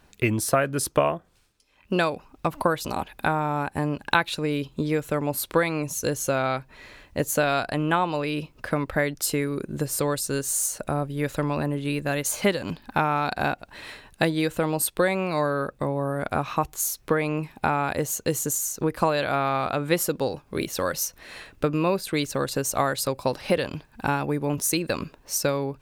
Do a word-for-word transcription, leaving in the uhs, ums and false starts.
inside the spa? No, of course not. Uh, and actually, geothermal springs is a it's a anomaly compared to the sources of geothermal energy that is hidden. Uh, a, a geothermal spring or or a hot spring uh, is is this, we call it a, a visible resource, but most resources are so-called hidden. Uh, we won't see them. So